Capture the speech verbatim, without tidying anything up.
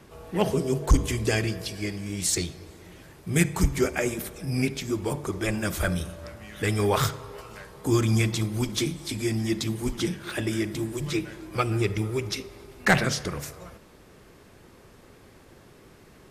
waxuñu kujju ñaari jigéen yuy sëy mais kujju ay nit yu bokk benn famille lañu wax góor ñetti wujje jigéen ñetti wujje xale ñetti wujje mag ñetti wujje catastrophe